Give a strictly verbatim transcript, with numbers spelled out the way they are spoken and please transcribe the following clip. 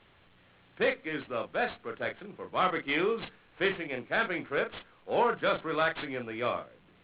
Pick is the best protection for barbecues, fishing and camping trips, or just relaxing in the yard.